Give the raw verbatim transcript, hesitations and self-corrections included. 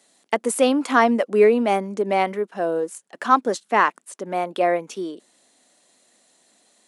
At the same time that weary men demand repose, accomplished facts demand guarantee.